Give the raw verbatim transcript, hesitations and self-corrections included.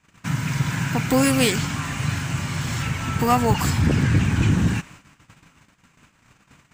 Поплыли. Плавок.